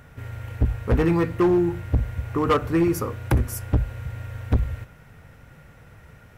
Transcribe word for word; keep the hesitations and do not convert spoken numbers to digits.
We're dealing with two, two point three, so it's